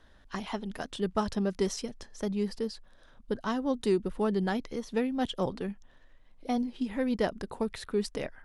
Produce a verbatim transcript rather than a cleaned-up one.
"I haven't got to the bottom of this yet," said Eustace, "but I will do before the night is very much older," and he hurried up the corkscrew stair.